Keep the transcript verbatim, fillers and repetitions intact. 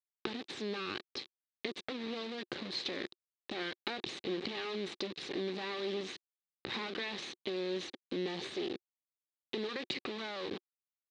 but it's not. It's a roller coaster. There are ups and downs, dips and valleys. Progress is messy. In order to grow,